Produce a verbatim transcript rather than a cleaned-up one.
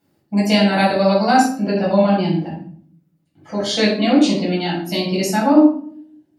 где она радовала глаз до того момента. Фуршет не очень-то меня заинтересовал,